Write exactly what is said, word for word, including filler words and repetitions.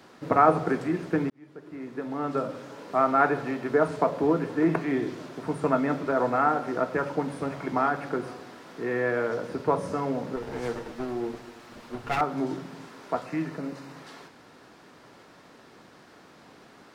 O prazo previsto, tendo em vista que demanda a análise de diversos fatores, desde o funcionamento da aeronave até as condições climáticas, é, situação é, do, do caso fatídica, né?